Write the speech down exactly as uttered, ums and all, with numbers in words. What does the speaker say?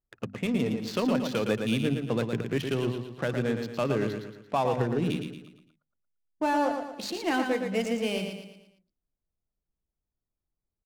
opinion, so much so that even elected officials, presidents, others followed her lead. Well, she and Alfred visited